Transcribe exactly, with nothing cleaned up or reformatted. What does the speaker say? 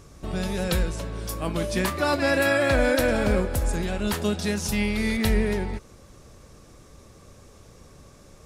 Am încercat mereu să-i arăt tot ce simt.